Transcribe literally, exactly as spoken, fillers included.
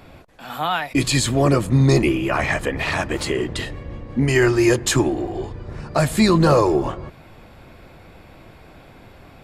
Hi. It is one of many I have inhabited. Merely a tool. I feel no